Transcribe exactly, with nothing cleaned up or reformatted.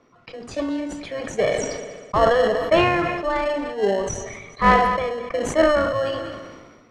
continues to exist, although the fair play rules have been considerably